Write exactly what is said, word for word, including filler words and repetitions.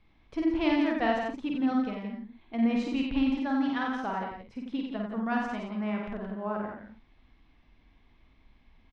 Tin pans are best to keep milk in, and they should be painted on the outside to keep them from rusting when they are put in water.